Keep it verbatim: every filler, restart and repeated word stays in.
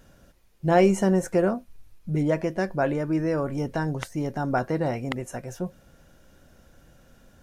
Nahi izanez gero, bilaketak baliabide horietan guztietan batera egin ditzakezu.